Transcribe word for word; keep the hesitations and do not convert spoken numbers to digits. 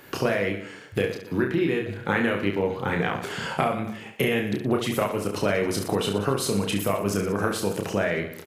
play that repeated. I know, people, I know. Um, and what you thought was a play was, of course, a rehearsal, and what you thought was in the rehearsal of the play